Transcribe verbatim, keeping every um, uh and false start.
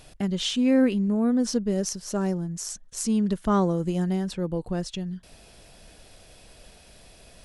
and a sheer, enormous abyss of silence seemed to follow the unanswerable question.